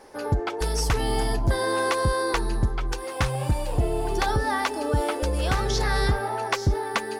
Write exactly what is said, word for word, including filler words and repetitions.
Flow like a wave in the ocean.